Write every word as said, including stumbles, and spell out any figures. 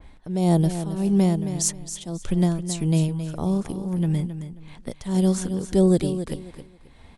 a man of fine manners shall pronounce your name with all the ornament that titles of nobility could